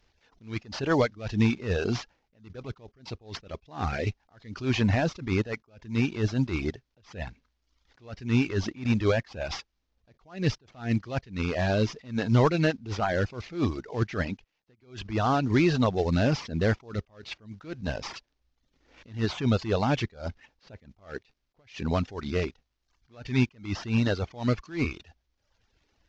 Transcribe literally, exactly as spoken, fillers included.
When we consider what gluttony is and the biblical principles that apply, our conclusion has to be that gluttony is indeed a sin. Gluttony is eating to excess. Aquinas defined gluttony as an inordinate desire for food or drink that goes beyond reasonableness and therefore departs from goodness. In his Summa Theologica, second part, question one forty-eight, gluttony can be seen as a form of greed.